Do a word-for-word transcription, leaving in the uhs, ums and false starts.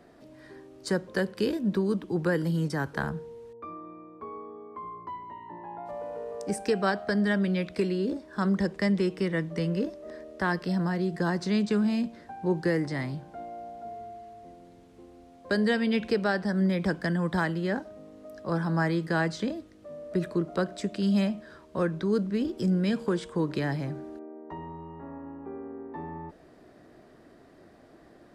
जब तक कि दूध उबल नहीं जाता। इसके बाद पंद्रह मिनट के लिए हम ढक्कन दे के रख देंगे ताकि हमारी गाजरें जो हैं वो गल जाएं। पंद्रह मिनट के बाद हमने ढक्कन उठा लिया और हमारी गाजरें बिल्कुल पक चुकी हैं और दूध भी इनमें खुश्क हो गया है।